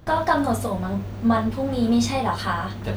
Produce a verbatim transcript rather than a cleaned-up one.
ก็กำหนดส่งมันมันพรุ่งนี้ไม่ใช่หรอคะแต่